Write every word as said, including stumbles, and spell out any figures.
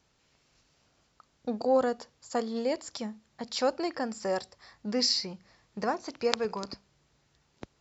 город солилецке отчетный концерт дыши двадцать первый год